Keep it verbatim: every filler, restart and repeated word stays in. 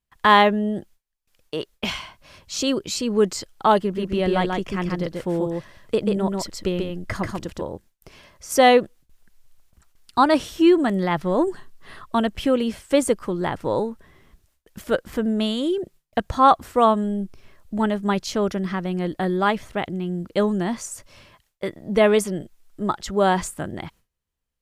Um, it, she she would arguably be a likely candidate for it not being comfortable. So, on a human level, on a purely physical level, for for me, apart from one of my children having a, a life-threatening illness, there isn't much worse than this.